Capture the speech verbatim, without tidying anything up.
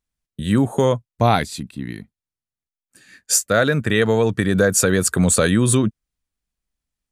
Юхо Пасекиви. Сталин требовал передать Советскому Союзу